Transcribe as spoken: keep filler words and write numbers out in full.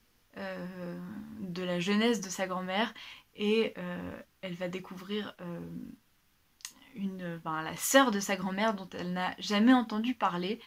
euh, de la jeunesse de sa grand-mère, et euh, elle va découvrir euh, une, ben, la sœur de sa grand-mère dont elle n'a jamais entendu parler,